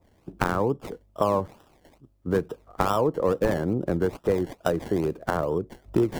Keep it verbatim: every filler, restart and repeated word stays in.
out of with out or in, in this case I see it out, the